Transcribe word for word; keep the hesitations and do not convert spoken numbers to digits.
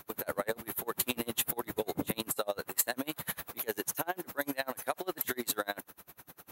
with that Ryobi fourteen inch forty volt chainsaw that they sent me, because it's time to bring down a couple of the trees around